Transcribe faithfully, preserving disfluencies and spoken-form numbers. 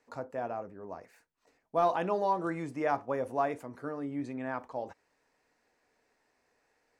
cut that out of your life? Well, I no longer use the app Way of Life. I'm currently using an app called